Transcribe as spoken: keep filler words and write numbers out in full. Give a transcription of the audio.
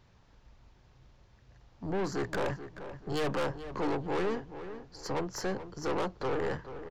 музыка небо голубое солнце золотое.